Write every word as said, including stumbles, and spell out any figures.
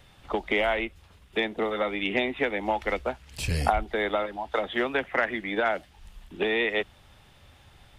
que hay dentro de la dirigencia demócrata, sí, ante la demostración de fragilidad de